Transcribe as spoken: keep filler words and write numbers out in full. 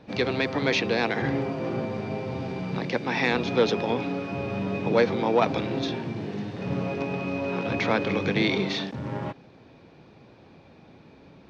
given me permission to enter. I kept my hands visible, away from my weapons, and I tried to look at ease.